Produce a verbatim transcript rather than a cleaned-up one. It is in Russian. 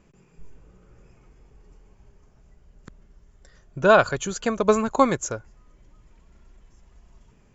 да хочу с кем то познакомиться